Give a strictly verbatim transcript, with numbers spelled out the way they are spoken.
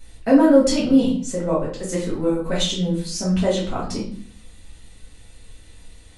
"Oh, my lord, take me," said Robert, as if it were a question of some pleasure party.